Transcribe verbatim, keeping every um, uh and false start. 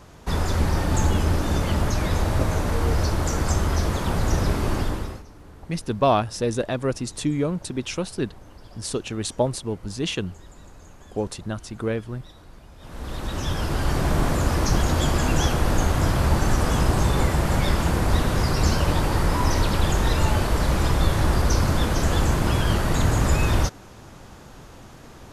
Mister Barr says that Everett is too young to be trusted in such a responsible position, quoted Natty gravely.